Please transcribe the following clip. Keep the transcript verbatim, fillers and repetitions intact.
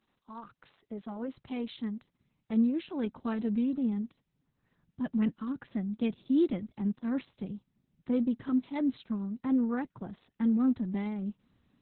Ox is always patient and usually quite obedient, but when oxen get heated and thirsty, they become headstrong and reckless and won't obey.